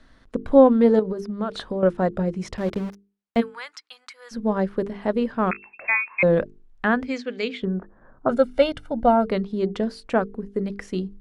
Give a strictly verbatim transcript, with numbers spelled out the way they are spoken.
The poor miller was much horrified by these tidings, and went into his wife with a heavy heart, her and his relations of the fateful bargain he had just struck with the nixie.